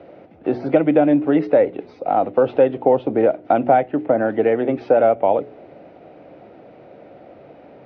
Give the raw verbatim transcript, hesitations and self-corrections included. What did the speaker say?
This is going to be done in three stages. Uh, the first stage, of course, will be to unpack your printer, get everything set up, all